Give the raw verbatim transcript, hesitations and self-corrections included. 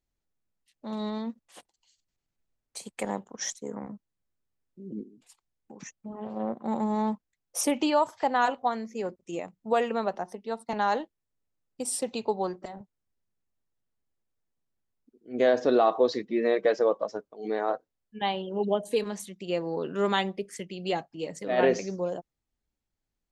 ठीक है, मैं पूछती हूँ पूछती हूँ सिटी ऑफ कनाल कौन सी होती है वर्ल्ड में? बता, सिटी ऑफ कनाल किस सिटी को बोलते हैं? गैस तो लाखों सिटीज हैं, कैसे बता सकता हूँ मैं यार। नहीं, वो बहुत फेमस सिटी है, वो रोमांटिक सिटी भी आती है, ऐसे पेरिस। रोमांटिक ही बोला जाता